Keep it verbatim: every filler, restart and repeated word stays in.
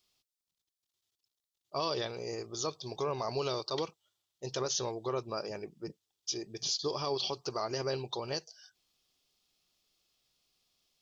اه يعني بالظبط المكرونه معموله يعتبر. انت بس ما مجرد ما يعني بت بتسلقها وتحط بقى عليها باقي المكونات.